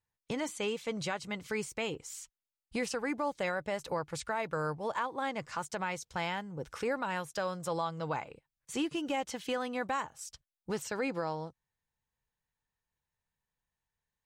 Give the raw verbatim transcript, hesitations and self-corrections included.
in a safe and judgment-free space. Your Cerebral therapist or prescriber will outline a customized plan with clear milestones along the way, so you can get to feeling your best. With Cerebral,